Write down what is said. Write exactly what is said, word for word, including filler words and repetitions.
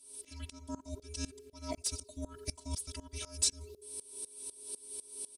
Henry Dunbar opened it, went out into the court, and closed the door behind him.